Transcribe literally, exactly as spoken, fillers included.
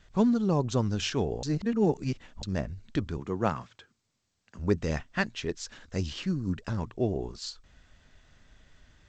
From the logs on the shore, the little men to build a raft, and with their hatchets they hewed out oars.